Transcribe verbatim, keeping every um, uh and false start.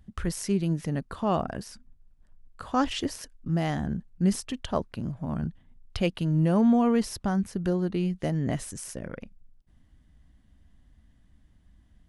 proceedings in a cause, cautious man Mister Tulkinghorn, taking no more responsibility than necessary.